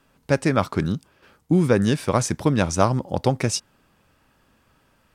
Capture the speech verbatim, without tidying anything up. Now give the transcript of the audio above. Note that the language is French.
Pâté Marconi, où Vanier fera ses premières armes en tant qu'assistant.